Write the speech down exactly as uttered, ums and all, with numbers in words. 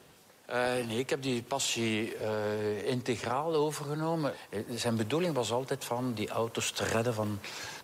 Uh, nee, ik heb die passie uh, integraal overgenomen. Zijn bedoeling was altijd van die auto's te redden van